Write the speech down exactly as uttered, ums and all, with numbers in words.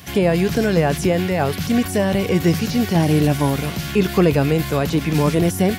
che aiutano le aziende a ottimizzare ed efficientare il lavoro. Il collegamento a J P Morgan è semplice